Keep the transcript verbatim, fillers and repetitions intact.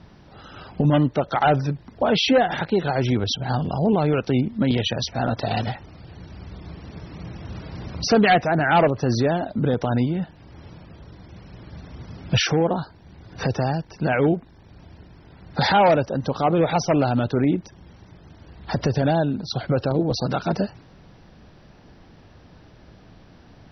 ومنطق عذب وأشياء حقيقة عجيبة سبحان الله. والله يعطي من يشاء سبحانه وتعالى. سمعت عن عارضة أزياء بريطانية مشهورة، فتاة لعوب، فحاولت أن تقابله وحصل لها ما تريد حتى تنال صحبته وصداقته.